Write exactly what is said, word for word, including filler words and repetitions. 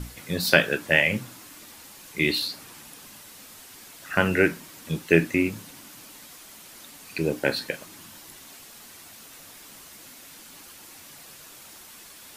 inside the tank is one hundred thirty kilopascal.